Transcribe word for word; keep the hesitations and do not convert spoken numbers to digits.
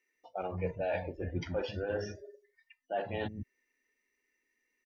I don't get that, because if we push this second,